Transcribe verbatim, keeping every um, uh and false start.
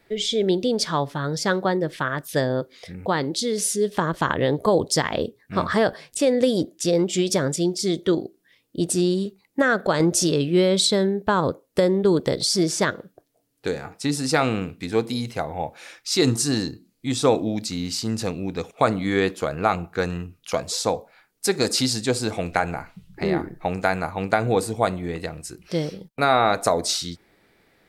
就是民定炒房相关的罚则、嗯、管制司法法人购宅、嗯、还有建立检举奖金制度，以及纳管解约申报登录等事项。对啊，其实像比如说第一条、哦、限制预售屋及新成屋的换约、转让跟转售，这个其实就是红单啦、啊，哎呀、嗯，红单啦、啊，红单或者是换约这样子。对，那早期